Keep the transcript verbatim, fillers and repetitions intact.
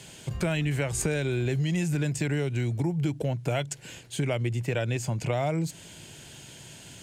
Temps universel, les ministres de l'Intérieur du groupe de contact sur la Méditerranée centrale